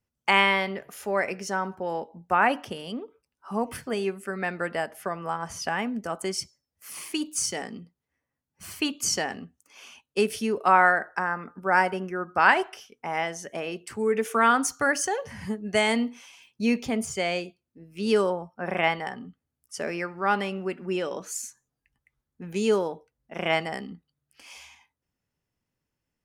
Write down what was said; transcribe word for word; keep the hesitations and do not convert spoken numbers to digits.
And for example, biking, hopefully you've remembered that from last time, dat is fietsen. Fietsen. If you are um, riding your bike as a Tour de France person, then you can say wielrennen. So you're running with wheels. Wielrennen.